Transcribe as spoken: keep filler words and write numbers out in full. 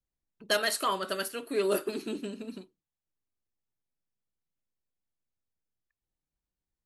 Tá mais calma, tá mais tranquila.